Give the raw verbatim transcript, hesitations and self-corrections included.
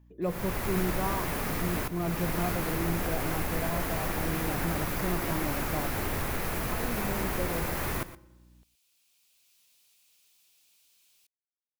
l'opportunità di una giornata comunque una serata con una persona famosa